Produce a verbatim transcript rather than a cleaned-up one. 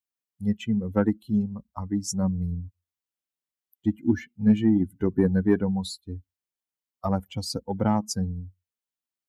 něčím velikým a významným. Vždyť už nežijí v době nevědomosti, ale v čase obrácení.